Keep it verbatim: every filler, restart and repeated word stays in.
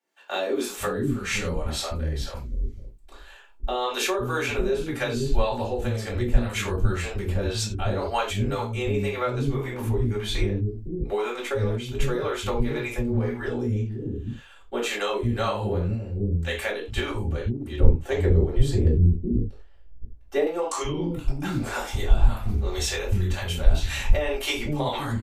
Uh, it was the very first show on a Sunday, so. Um, the short version of this, because, well, the whole thing is going to be kind of a short version, because I don't want you to know anything about this movie before you go to see it, more than the trailers. The trailers don't give anything away, really. Once you know, you know, and they kind of do, but you don't think of it when you see it. Daniel Craig, yeah, let me say that three times fast, and Keke Palmer.